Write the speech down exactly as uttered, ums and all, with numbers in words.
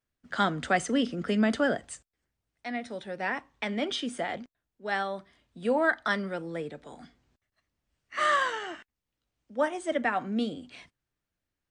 come twice a week and clean my toilets. And I told her that. And then she said, well, you're unrelatable. What is it about me